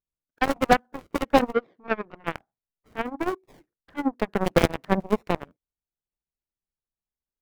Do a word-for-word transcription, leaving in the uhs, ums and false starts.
あれでラップしてる感じです。なので、まあ、サンドイッチ感覚みたいな感じですかね。